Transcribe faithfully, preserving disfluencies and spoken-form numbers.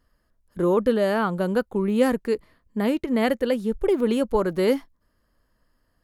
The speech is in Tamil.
ரோட்டுல அங்கங்க குழியா இருக்கு, நைட் நேரத்துல எப்படி வெளிய போறது?